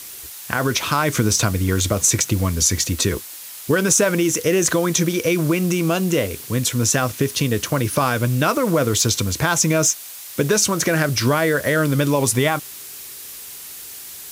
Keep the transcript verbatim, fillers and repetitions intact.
Average high for this time of the year is about sixty-one to sixty-two. We're in the seventies. It is going to be a windy Monday. Winds from the south fifteen to twenty-five. Another weather system is passing us, but this one's going to have drier air in the mid-levels of the atmosphere.